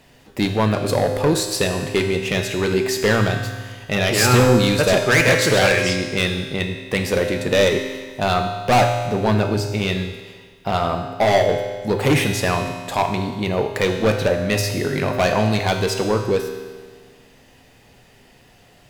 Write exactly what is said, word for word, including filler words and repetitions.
The one that was all post-sound gave me a chance to really experiment, and I yeah, still use that, great that strategy in, in things that I do today. Um, but the one that was in um, all location sound taught me, you know, okay, what did I miss here? You know, if I only had this to work with,